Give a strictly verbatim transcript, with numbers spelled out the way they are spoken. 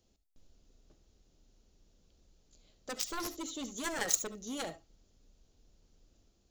Так что же ты все сделаешься где